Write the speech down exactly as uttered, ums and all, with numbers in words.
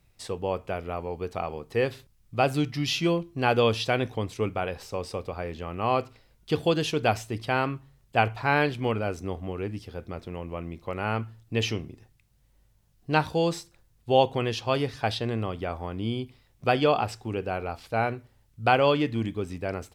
ثبات در روابط و عواطف و زودجوشی و نداشتن کنترل بر احساسات و هیجانات که خودش رو دست کم در پنج مورد از نه موردی که خدمتتون عنوان میکنم نشون میده. نخست واکنش‌های خشن ناگهانی و یا از کوره در رفتن برای دوری گزیدن از